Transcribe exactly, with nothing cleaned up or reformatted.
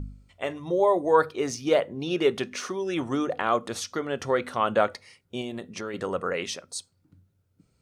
And more work is yet needed to truly root out discriminatory conduct in jury deliberations.